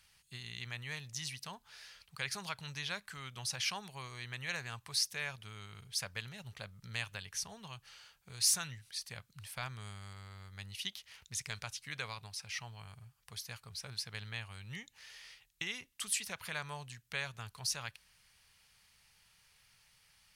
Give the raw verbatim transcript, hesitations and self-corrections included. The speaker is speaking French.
et Emmanuel dix-huit ans. Donc Alexandre raconte déjà que dans sa chambre, Emmanuel avait un poster de sa belle-mère, donc la mère d'Alexandre, euh, seins nus. C'était une femme euh, magnifique, mais c'est quand même particulier d'avoir dans sa chambre un poster comme ça de sa belle-mère euh, nue. Et tout de suite après la mort du père d'un cancer